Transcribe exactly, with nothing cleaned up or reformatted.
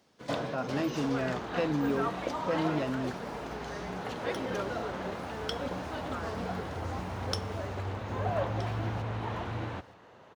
Par l'ingénieur Camillo Camigliani.